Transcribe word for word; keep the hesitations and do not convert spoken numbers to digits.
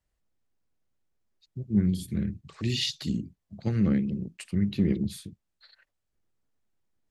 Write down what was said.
そうなんですね。トリシティ。わかんないな。ちょっと見てみます。